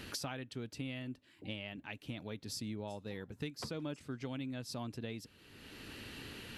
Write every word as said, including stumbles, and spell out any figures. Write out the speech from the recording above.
excited to attend, and I can't wait to see you all there. But thanks so much for joining us on today's